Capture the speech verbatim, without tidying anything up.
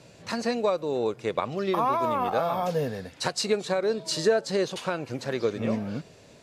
탄생과도 이렇게 맞물리는 아, 부분입니다. 아, 네네네. 자치경찰은 지자체에 속한 경찰이거든요. 음.